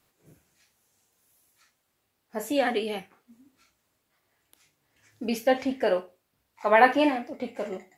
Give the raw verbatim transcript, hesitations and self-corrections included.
हंसी आ रही है। बिस्तर ठीक करो, कबाड़ा किए ना तो ठीक कर लो।